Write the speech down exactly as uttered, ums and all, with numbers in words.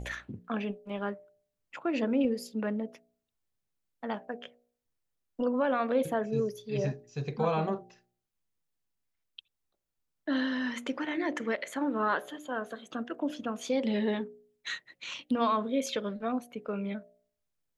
en général. Je crois que j'ai jamais eu aussi une bonne note à la fac. Donc voilà, en vrai, ça joue C'est- Et aussi. euh, c'est- c'était quoi la note? Euh, c'était quoi la note? Ouais, ça, on va... ça, ça, ça reste un peu confidentiel. euh. Non, en vrai, sur vingt c'était combien?